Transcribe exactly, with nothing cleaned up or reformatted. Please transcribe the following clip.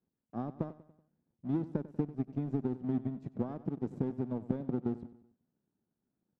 Ata mil setecentos e quinze, dois mil e vinte e quatro, de seis de novembro de